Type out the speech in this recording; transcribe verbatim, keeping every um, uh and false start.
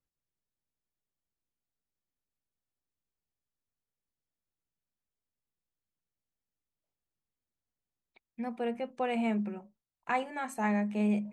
No, pero es que, por ejemplo, hay una saga que